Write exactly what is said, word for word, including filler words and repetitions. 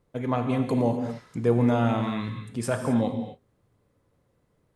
que más bien como de una, mm, quizás como